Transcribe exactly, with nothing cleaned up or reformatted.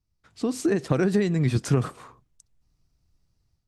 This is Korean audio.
소스에 절여져 있는 게 좋더라고.